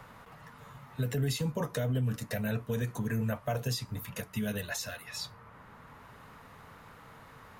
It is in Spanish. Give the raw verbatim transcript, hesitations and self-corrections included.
La televisión por cable multicanal puede cubrir una parte significativa de las áreas.